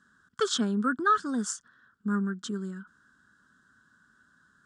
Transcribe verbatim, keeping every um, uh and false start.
"The chambered nautilus," murmured Julia.